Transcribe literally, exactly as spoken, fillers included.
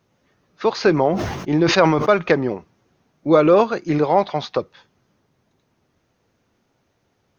Forcément, il ne ferme pas le camion, ou alors il rentre en stop.